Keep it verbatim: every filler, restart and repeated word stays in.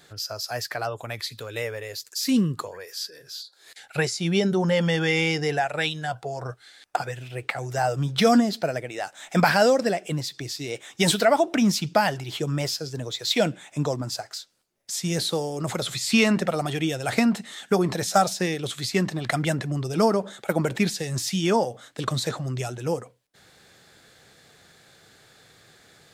Ha escalado con éxito el Everest cinco veces, recibiendo un M B E de la reina por haber recaudado millones para la caridad. Embajador de la N S P C E, y en su trabajo principal dirigió mesas de negociación en Goldman Sachs. Si eso no fuera suficiente para la mayoría de la gente, luego interesarse lo suficiente en el cambiante mundo del oro para convertirse en C E O del Consejo Mundial del Oro.